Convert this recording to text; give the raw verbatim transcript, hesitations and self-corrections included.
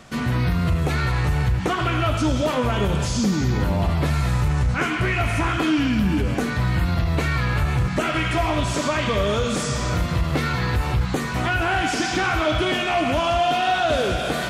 Ramène l'autre tour, one right on tour. And be the family that we call the survivors. And hey, Chicago, do you know what?